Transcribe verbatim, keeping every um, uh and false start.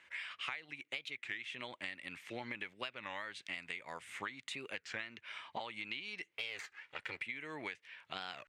highly educational and informative webinars, and they are free to attend. All you need is a computer with uh,